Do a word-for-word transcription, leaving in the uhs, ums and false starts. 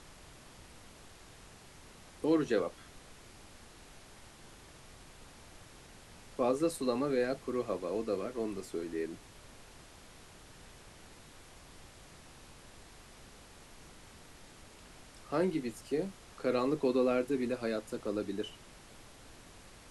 Doğru cevap. Fazla sulama veya kuru hava, o da var, onu da söyleyelim. Hangi bitki karanlık odalarda bile hayatta kalabilir?